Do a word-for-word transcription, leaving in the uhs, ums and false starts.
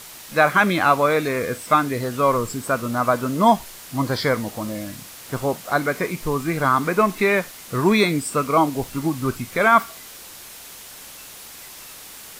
در همین اوایل اسفند هزار و سیصد و نود و نه منتشر میکنه که خب البته این توضیح رو هم بدم که روی اینستاگرام گفتگو دو تیکه رفت.